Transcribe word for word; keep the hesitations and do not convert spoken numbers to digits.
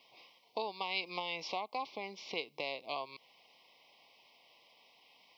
oh my my Saraca friend said that um